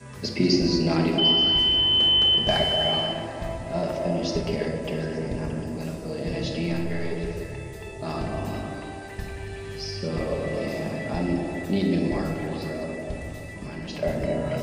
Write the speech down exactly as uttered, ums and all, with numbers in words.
This piece is not even the background. Uh, finish the character, and I'm gonna put N S G under it. Um, so yeah, I need new markers. Uh, I'm starting to run.